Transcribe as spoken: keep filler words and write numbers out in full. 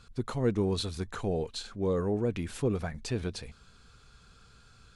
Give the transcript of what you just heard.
The corridors of the court were already full of activity.